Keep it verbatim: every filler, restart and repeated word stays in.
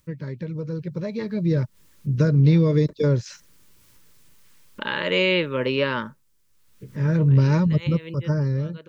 Title बदल के पता है क्या कर दिया? The new Avengers. अरे बढ़िया। यार मैं भाई नए मतलब एवेंजर्स पता में है, कौन होगा